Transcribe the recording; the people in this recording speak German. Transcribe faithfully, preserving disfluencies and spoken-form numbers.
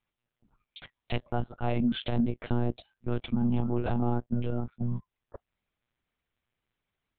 Etwas Eigenständigkeit wird man ja wohl erwarten dürfen.